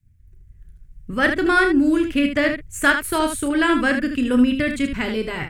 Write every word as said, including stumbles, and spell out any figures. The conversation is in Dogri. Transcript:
वर्तमान मूल खेतर सत्त सौ सोलां वर्ग किलोमीटर च फैले दा ऐ।